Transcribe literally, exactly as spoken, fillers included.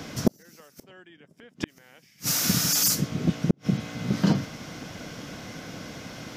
Here's our thirty to fifty mesh.